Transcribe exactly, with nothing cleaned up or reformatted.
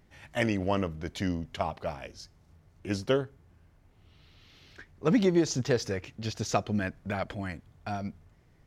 any one of the two top guys. Is there? Let me give you a statistic just to supplement that point. Um,